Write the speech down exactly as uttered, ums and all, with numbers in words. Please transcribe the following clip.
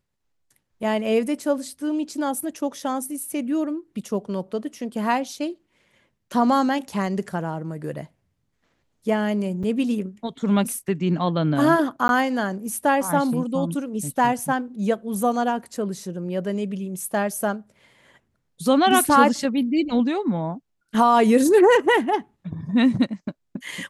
Yani evde çalıştığım için aslında çok şanslı hissediyorum birçok noktada. Çünkü her şey tamamen kendi kararıma göre. Yani ne bileyim. Oturmak istediğin alanı, Ah, aynen. her İstersem şeyi burada sen otururum, seçiyorsun. istersem ya uzanarak çalışırım ya da ne bileyim istersem bir Uzanarak saat çalışabildiğin oluyor mu? hayır.